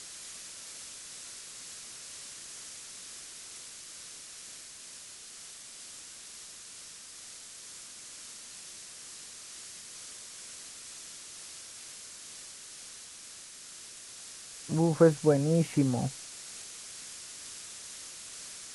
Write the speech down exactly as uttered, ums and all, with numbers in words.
Uf, es buenísimo.